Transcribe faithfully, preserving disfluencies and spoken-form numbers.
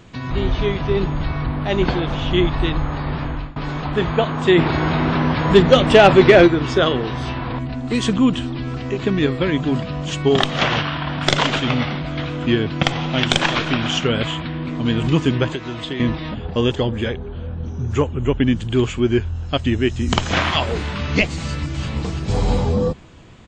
Deer shooting, any sort of shooting, they've got to, they've got to have a go themselves. It's a good, it can be a very good sport. Your anxiety and stress. I mean, there's nothing better than seeing a little object drop, dropping into dust with it after you've hit it. Oh, yes!